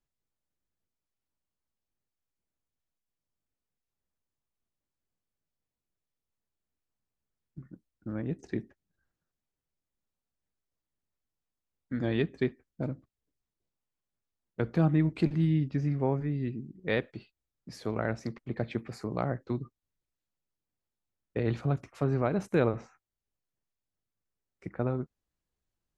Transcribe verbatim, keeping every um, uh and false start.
Aí é treta. Aí é treta, cara. Eu tenho um amigo que ele desenvolve app de celular, assim, aplicativo para celular, tudo. É, ele fala que tem que fazer várias telas. Que cada.